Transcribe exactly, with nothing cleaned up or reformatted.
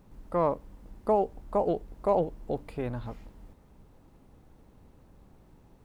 ก็ก็ก็โอก็โอโอเคนะครับ